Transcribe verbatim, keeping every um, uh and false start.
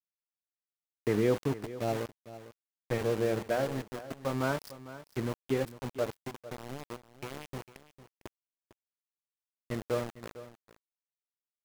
te veo preocupado, pero de verdad me preocupa más que no quieras compartir conmigo. Entonces,